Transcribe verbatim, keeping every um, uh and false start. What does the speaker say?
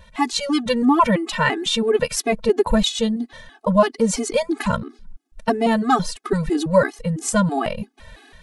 Had she lived in modern times, she would have expected the question, what is his income? A man must prove his worth in some way.